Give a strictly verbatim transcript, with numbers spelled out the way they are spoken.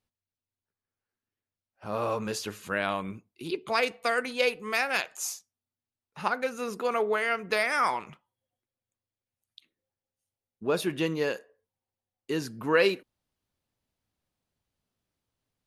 Oh, Mister Frown, he played thirty-eight minutes. Huggins is going to wear him down. West Virginia is great